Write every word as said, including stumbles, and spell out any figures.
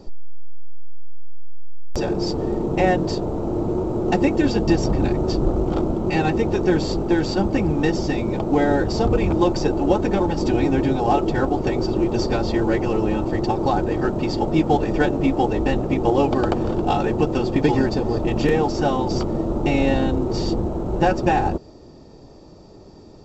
And I think there's a disconnect, and I think that there's there's something missing where somebody looks at what the government's doing, and they're doing a lot of terrible things, as we discuss here regularly on Free Talk Live. They hurt peaceful people, they threaten people, they bend people over, uh, they put those people figuratively in jail cells, and that's bad.